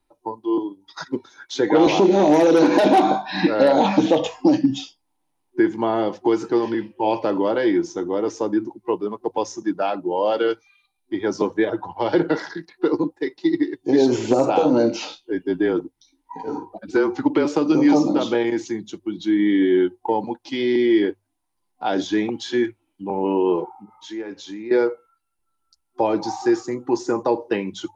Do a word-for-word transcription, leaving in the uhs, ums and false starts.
quando chegar quando lá. Quando chegar a hora, né? É, é, exatamente. Teve uma coisa que eu não me importo agora, é isso. Agora eu só lido com o problema que eu posso lidar agora e resolver agora, para eu não ter que... Exatamente. Entendeu? Mas eu fico pensando Exatamente. nisso também, assim, tipo de como que a gente, no dia a dia, pode ser cem por cento autêntico.